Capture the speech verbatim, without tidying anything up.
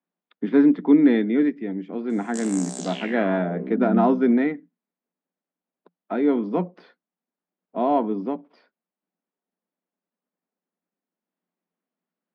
مش لازم تكون nudity، يعني مش قصدي إن حاجة إن تبقى حاجة كده، أنا قصدي إن هي أيوه بالضبط، آه بالضبط.